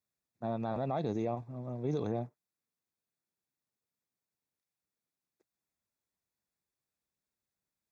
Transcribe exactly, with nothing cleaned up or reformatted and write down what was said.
Là, là nó nói kiểu gì không? Ông- ông ví dụ xem.